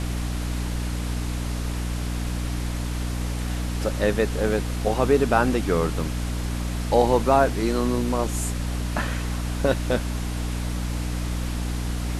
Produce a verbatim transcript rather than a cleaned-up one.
Evet evet, o haberi ben de gördüm. O haber inanılmaz.